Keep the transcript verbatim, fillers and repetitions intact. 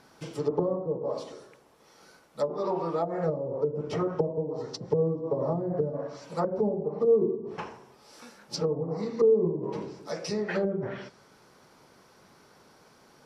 for the Bronco Buster. Now, little did I know that the turnbuckle was exposed behind him, and I told him to move. So when he moved, I came in